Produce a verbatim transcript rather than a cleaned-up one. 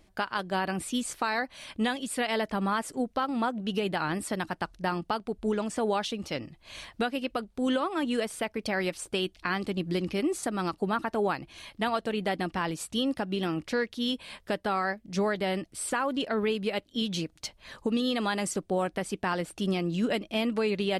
kaagarang ceasefire ng Israel at Hamas upang magbigay daan sa nakatakdang pagpupulong sa Washington. Makikipagpulong ang U S Secretary of State Antony Blinken sa mga kumakatawan ng otoridad ng Palestine kabilang Turkey, Qatar, Jordan, Saudi Arabia at Egypt. Humingi naman ng suporta si Palestinian U N Envoy Riyad